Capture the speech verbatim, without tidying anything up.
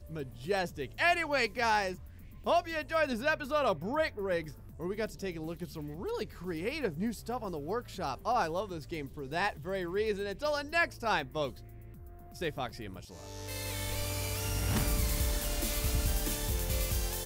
majestic. Anyway, guys, hope you enjoyed this episode of Brick Rigs, where we got to take a look at some really creative new stuff on the workshop. Oh, I love this game for that very reason. Until the next time, folks, stay foxy and much love.